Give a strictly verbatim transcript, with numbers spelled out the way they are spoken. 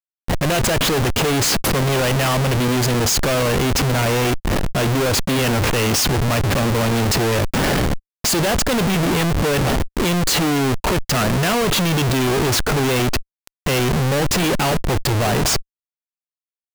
And that's actually the case for me right now. I'm going to be using the Scarlett eighteen i eight uh, U S B interface with microphone going into it. So that's going to be the input into QuickTime. Now what you need to do is create a multi-output device.